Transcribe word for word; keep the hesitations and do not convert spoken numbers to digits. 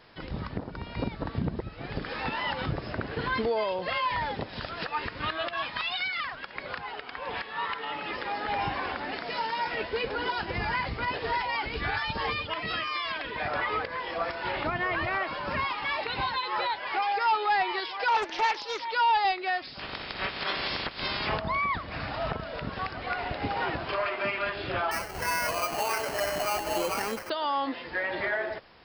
Whoa. Go, Angus! Go! Catch this guy, Angus! Here comes Tom.